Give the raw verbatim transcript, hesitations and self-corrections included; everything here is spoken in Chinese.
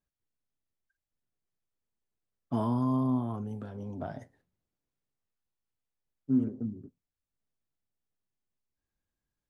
哦，明白明白。嗯嗯